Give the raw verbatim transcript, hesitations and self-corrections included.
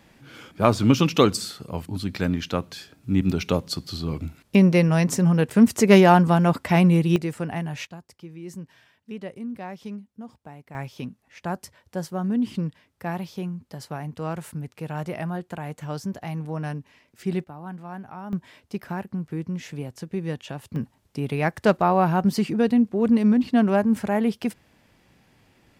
Ja, sind wir schon stolz auf unsere kleine Stadt, neben der Stadt sozusagen. In den neunzehnhundertfünfziger Jahren war noch keine Rede von einer Stadt gewesen, weder in Garching noch bei Garching. Stadt, das war München. Garching, das war ein Dorf mit gerade einmal dreitausend Einwohnern. Viele Bauern waren arm, die kargen Böden schwer zu bewirtschaften. Die Reaktorbauer haben sich über den Boden im Münchner Norden freilich gefreut.